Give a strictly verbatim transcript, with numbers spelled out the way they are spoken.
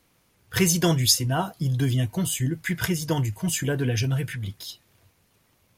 Président du Sénat, il devient consul puis président du consulat de la jeune République.